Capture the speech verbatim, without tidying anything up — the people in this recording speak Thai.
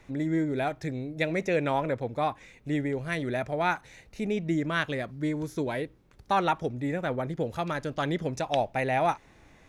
รีวิวอยู่แล้วถึงยังไม่เจอน้องเดี๋ยวผมก็รีวิวให้อยู่แล้วเพราะว่าที่นี่ดีมากเลยอ่ะวิวสวยต้อนรับผมดีตั้งแต่วันที่ผมเข้ามาจนตอนนี้ผมจะออกไปแล้วอ่ะ